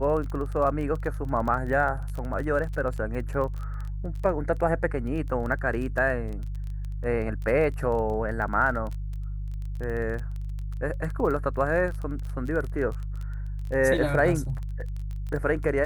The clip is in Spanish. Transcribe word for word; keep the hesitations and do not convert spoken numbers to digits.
incluso amigos que sus mamás ya son mayores, pero se han hecho un, un tatuaje pequeñito, una carita en, en el pecho o en la mano. Eh, es, es cool, los tatuajes son, son divertidos. Eh, sí, Efraín, Efraín, quería